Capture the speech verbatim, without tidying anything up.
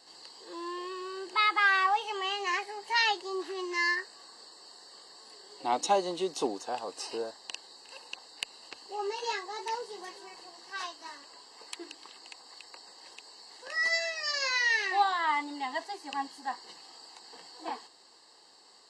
嗯，爸爸为什么要拿蔬菜进去呢？拿菜进去煮才好吃。我们两个都喜欢吃蔬菜的。哇！哇，你们两个最喜欢吃的。